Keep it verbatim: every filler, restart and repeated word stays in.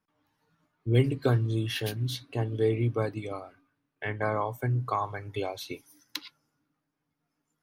Wind conditions can vary by the hour, and are often calm and glassy.